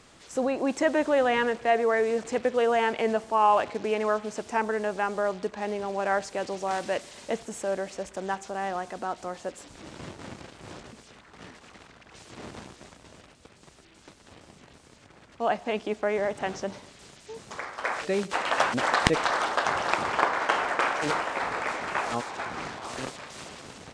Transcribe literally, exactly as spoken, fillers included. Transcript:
So we, we typically lamb in February, we typically lamb in the fall. It could be anywhere from September to November, depending on what our schedules are, but it's the Soter system. That's what I like about Dorsets. Well, I thank you for your attention. Stay. Stick.